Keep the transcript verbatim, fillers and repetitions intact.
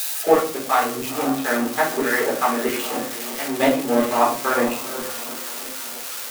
sports-defined medium-term temporary accommodation, and many more not furnished.